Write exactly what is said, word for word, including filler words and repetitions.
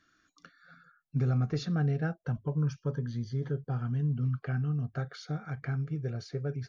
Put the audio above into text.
De la mateixa manera, tampoc no es pot exigir el pagament d'un cànon o taxa a canvi de la seva distribució.